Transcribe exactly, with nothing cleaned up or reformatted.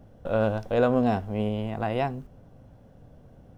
เออเฮ้ยแล้วมึงอ่ะมีอะไรยัง